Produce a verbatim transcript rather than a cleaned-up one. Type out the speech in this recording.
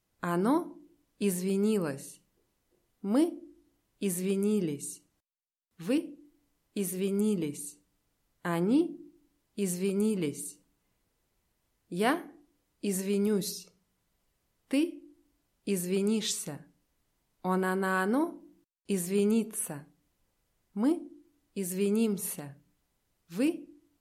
Оно извинилось. Мы извинились. Вы извинились. Они извинились. Я извинюсь. Ты извинишься. Он, она, оно извинится. Мы извинимся. Вы